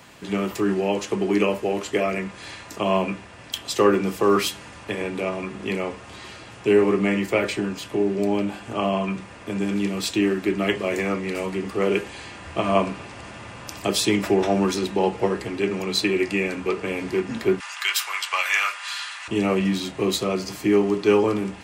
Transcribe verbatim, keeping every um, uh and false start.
You know, three walks, a couple leadoff walks got him. Um, started in the first, and, um, you know, they're able to manufacture and score one. Um, and then, you know, Steer, good night by him, you know, give him credit. Um, I've seen four homers this ballpark and didn't want to see it again, but, man, good good, good swings by him. You know, he uses both sides of the field with Dylan, and